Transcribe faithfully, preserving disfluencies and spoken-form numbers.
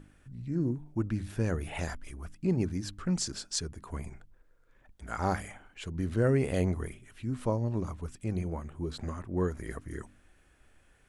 "You would be very happy with any of these princes," said the queen, "and I shall be very angry if you fall in love with anyone who is not worthy of you."